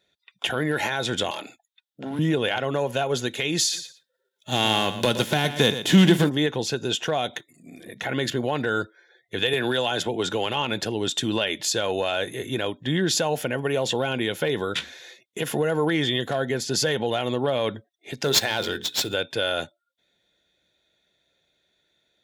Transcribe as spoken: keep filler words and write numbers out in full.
turn your hazards on. Really, I don't know if that was the case, uh, but the fact that two different vehicles hit this truck, it kind of makes me wonder if they didn't realize what was going on until it was too late. So, uh, you know, do yourself and everybody else around you a favor. If for whatever reason your car gets disabled out on the road, hit those hazards so that uh,